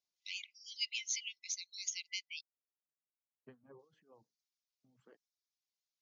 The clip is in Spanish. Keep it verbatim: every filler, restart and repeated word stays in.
va a ir muy bien si lo empezamos a hacer desde ya. ¿Qué negocio? No sé.